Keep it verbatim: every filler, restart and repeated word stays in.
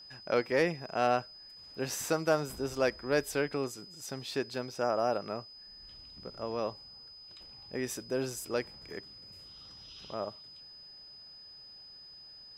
Okay, uh, there's sometimes there's like red circles, some shit jumps out, I don't know. But oh well. Like I said, there's like, a, wow.